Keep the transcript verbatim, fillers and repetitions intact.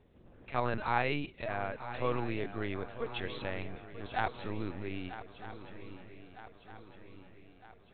Kellen, I uh, totally agree with what you're saying. There's absolutely